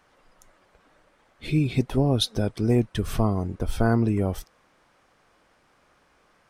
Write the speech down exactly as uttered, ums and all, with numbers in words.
He it was that lived to found the family of